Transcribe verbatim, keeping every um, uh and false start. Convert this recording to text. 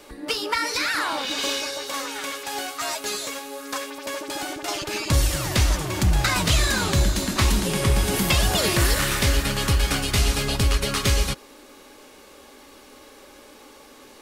Be my love.